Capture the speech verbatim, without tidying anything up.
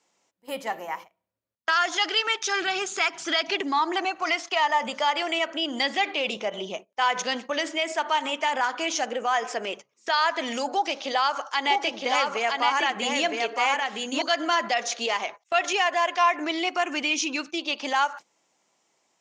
भेजा गया है। ताजनगरी में चल रहे सेक्स रैकेट मामले में पुलिस के आला अधिकारियों ने अपनी नजर टेढ़ी कर ली है। ताजगंज पुलिस ने सपा नेता राकेश अग्रवाल समेत सात लोगों के खिलाफ अनैतिक व्यापार अधिनियम के तहत मुकदमा दर्ज किया है। फर्जी आधार कार्ड मिलने पर विदेशी युवती के खिलाफ